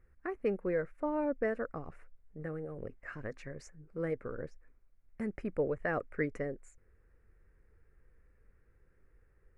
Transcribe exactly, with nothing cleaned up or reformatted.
I think we are far better off knowing only cottagers and laborers and people without pretense.